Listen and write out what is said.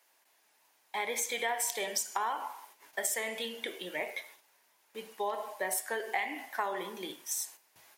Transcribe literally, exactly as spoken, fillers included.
Aristida stems are ascending to erect, with both basal and cauline leaves.